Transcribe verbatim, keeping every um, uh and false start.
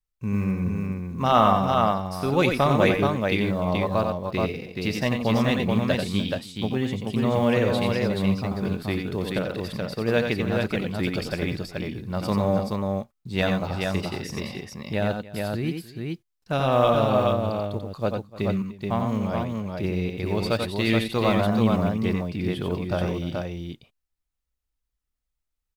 うーん、まあ、すごいファンがいるっていうのは分かって、実際にこの目で見たし、僕自身、昨日、れいわ新選挙のツイートをしたらですね、それだけで名付けてツイートされるとされる謎の事案が発生してですね、いや、ツイッターとかってファンがいて、エゴサしている人が何人もいてっていう状態